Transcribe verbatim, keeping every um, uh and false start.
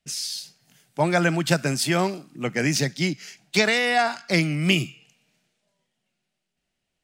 Póngale mucha atención lo que dice aquí: crea en mí.